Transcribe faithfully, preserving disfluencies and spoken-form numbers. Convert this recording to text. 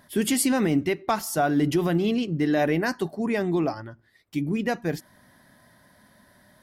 Successivamente passa alle giovanili della Renato Curi Angolana, che guida per